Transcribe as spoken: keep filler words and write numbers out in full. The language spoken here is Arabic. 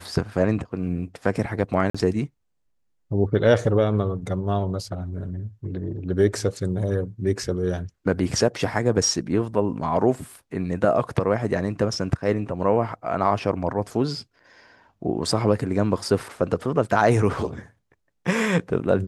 فهل انت كنت فاكر حاجات معينة زي دي؟ وفي الآخر بقى لما بتجمعوا مثلا يعني اللي اللي بيكسب في النهاية بيكسب إيه يعني؟ ما بيكسبش حاجة، بس بيفضل معروف ان ده اكتر واحد. يعني انت مثلا تخيل انت مروح انا عشر مرات فوز وصاحبك اللي جنبك صفر، فانت بتفضل تعايره. تفضل